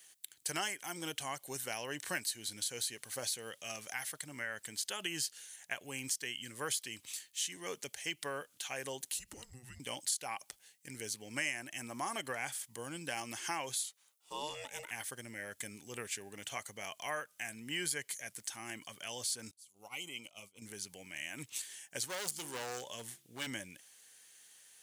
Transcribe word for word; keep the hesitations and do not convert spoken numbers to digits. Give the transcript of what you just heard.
Tonight, I'm going to talk with Valerie Prince, who's an associate professor of African American Studies at Wayne State University. She wrote the paper titled Keep On Moving, Don't Stop, Invisible Man, and the monograph, Burning Down the House, Home and African American Literature. We're going to talk about art and music at the time of Ellison's writing of Invisible Man, as well as the role of women.